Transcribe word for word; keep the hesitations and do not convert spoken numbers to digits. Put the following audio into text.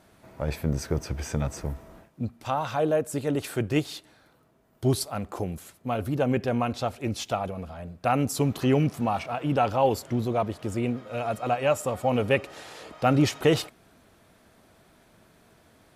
Aber ich finde, es gehört so ein bisschen dazu. Ein paar Highlights sicherlich für dich. Busankunft, mal wieder mit der Mannschaft ins Stadion rein. Dann zum Triumphmarsch, AIDA raus. Du sogar, habe ich gesehen, als allererster vorne weg. Dann die Sprech...